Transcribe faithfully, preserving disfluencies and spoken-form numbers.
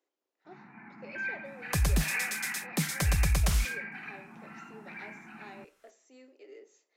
Huh? Okay, actually I don't really get what, what, what is taxi and time capsule, but I, I assume it is